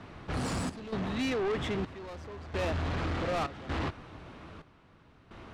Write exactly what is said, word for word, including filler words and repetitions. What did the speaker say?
С любви очень философская фраза.